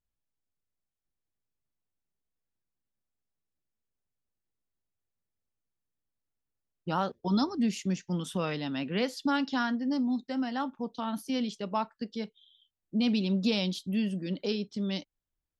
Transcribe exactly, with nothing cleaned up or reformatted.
Ya ona mı düşmüş bunu söylemek? Resmen kendine muhtemelen potansiyel işte baktı ki ne bileyim genç, düzgün, eğitimi